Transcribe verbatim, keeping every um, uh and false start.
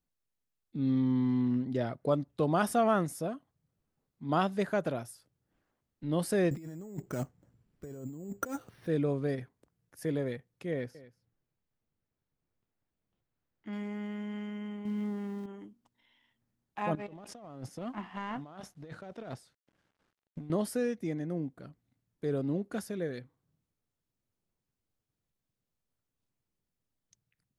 Mm, ya, cuanto más avanza, más deja atrás. No se detiene nunca, pero nunca se lo ve. Se le ve. ¿Qué es? Mm, a Cuanto ver, más avanza, ajá. más deja atrás. No se detiene nunca, pero nunca se le ve.